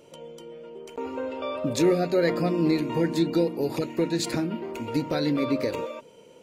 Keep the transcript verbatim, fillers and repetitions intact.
যোৰহাটৰ এখন নিৰ্ভৰযোগ্য ঔষধ প্ৰতিষ্ঠান দীপালী মেডিকেল।